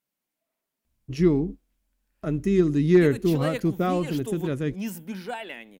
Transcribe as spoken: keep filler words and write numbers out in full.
Jew until the year two thousand, et cetera. Не сбежали они.